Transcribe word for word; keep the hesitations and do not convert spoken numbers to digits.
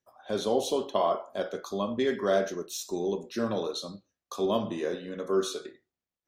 has also taught at the Columbia Graduate School of Journalism, Columbia University.